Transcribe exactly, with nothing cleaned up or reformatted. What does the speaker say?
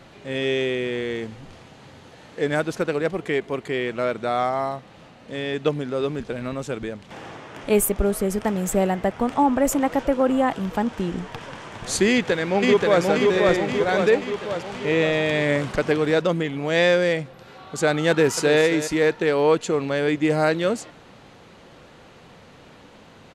eh, en esas dos categorías porque, porque la verdad eh, dos mil dos dos mil tres no nos servían. Este proceso también se adelanta con hombres en la categoría infantil. Sí, tenemos un grupo, sí, tenemos bastante, un grupo bastante grande, eh, en categorías dos mil nueve, o sea, niñas de seis, siete, ocho, nueve y diez años.